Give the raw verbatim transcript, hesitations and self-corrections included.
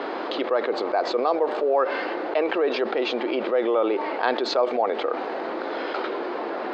keep records of that. So number four, encourage your patient to eat regularly and to self-monitor.